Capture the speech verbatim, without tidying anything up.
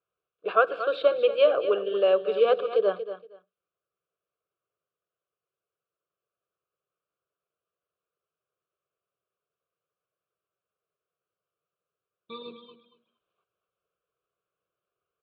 لحوارات السوشيال ميديا والفيديوهات وكده.